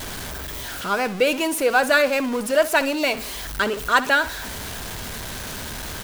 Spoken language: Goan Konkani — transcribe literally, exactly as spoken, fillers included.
हांवें बेगीन सेवा जाय हें मुजरत सांगिल्लें आनी आतां